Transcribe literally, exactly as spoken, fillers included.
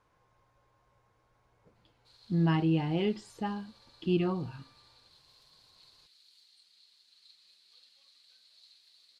María Elsa Quiroga.